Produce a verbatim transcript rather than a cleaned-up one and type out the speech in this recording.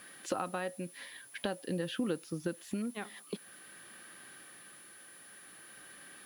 zu arbeiten, statt in der Schule zu sitzen. Ja. Ich